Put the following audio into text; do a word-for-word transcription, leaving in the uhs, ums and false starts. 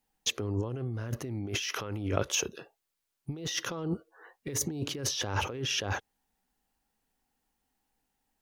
به عنوان مرد مشکانی یاد شده. مشکان اسم یکی از شهرهای شهر